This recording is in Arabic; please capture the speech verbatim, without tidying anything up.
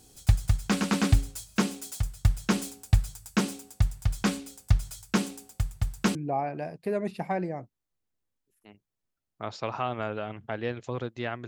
لا لا، كده ماشي حالي يعني. مم. أنا الصراحة أنا أنا حاليا الفترة دي عامل